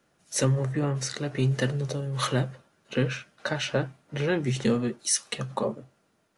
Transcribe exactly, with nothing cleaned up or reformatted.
Zamówiłam w sklepie internetowym chleb, ryż, kaszę, drżek wiśniowy i sok jabłkowy.